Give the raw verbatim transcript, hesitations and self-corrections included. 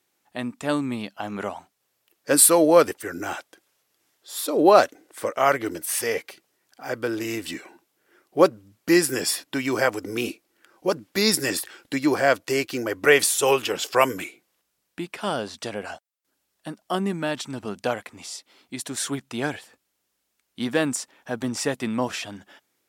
and tell me I'm wrong. And so what if you're not? So what, for argument's sake? I believe you. What business do you have with me? What business do you have taking my brave soldiers from me? Because, General, an unimaginable darkness is to sweep the earth. Events have been set in motion,